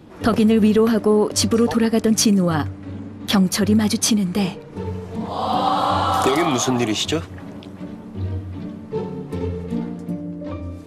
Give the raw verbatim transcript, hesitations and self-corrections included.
덕인을 위로하고 집으로 돌아가던 진우와 경철이 마주치는데 여긴 무슨 일이시죠?